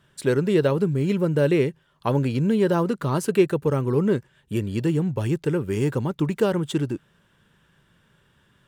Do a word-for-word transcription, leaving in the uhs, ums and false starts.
ல இருந்து ஏதாவது மெயில் வந்தாலே அவங்க இன்னும் ஏதாவது காசு கேக்கப் போறாங்களோன்னு என் இதயம் பயத்துல வேகமா துடிக்க ஆரம்பிச்சிருது.